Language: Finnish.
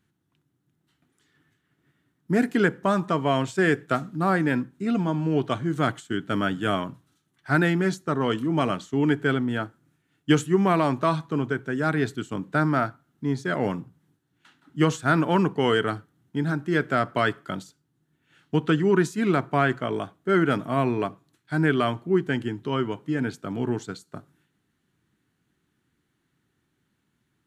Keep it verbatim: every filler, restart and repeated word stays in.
Merkille pantavaa on se, että nainen ilman muuta hyväksyy tämän jaon. Hän ei mestaroi Jumalan suunnitelmia. Jos Jumala on tahtonut, että järjestys on tämä, niin se on. Jos hän on koira, niin hän tietää paikkansa. Mutta juuri sillä paikalla, pöydän alla, hänellä on kuitenkin toivo pienestä murusesta.